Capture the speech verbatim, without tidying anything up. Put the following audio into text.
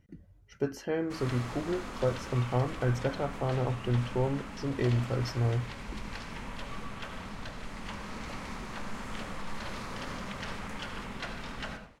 Spitzhelm sowie Kugel, Kreuz und Hahn als Wetterfahne auf dem Turm sind ebenfalls neu.